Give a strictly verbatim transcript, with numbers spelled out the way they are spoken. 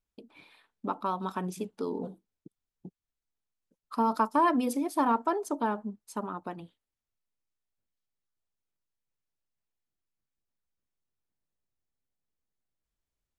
bakal makan di situ. Kalau kakak biasanya sarapan suka sama apa nih?